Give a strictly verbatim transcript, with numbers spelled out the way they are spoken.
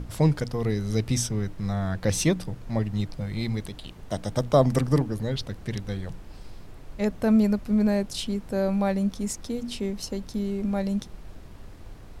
фон, который записывает на кассету магнитную, и мы такие та-та-та-там друг друга, знаешь, так передаем. Это мне напоминает чьи-то маленькие скетчи, всякие маленькие